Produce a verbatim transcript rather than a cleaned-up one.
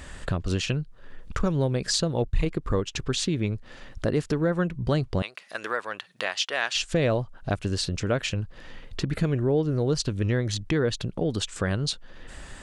Composition. Twemlow makes some opaque approach to perceiving that if the Reverend blank blank and the Reverend dash dash fail, after this introduction, to become enrolled in the list of Veneering's dearest and oldest friends,